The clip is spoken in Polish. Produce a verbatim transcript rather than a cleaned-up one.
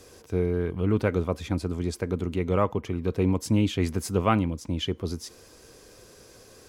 lutego dwa tysiące dwudziestego drugiego roku, czyli do tej mocniejszej, zdecydowanie mocniejszej pozycji